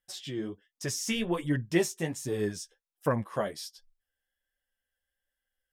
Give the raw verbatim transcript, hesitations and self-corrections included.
you to see what your distance is from Christ.